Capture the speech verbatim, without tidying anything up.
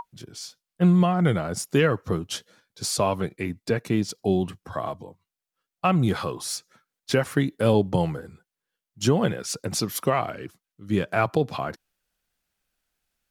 challenges and modernize their approach to solving a decades-old problem. I'm your host, Jeffrey L. Bowman. Join us and subscribe via Apple Podcasts.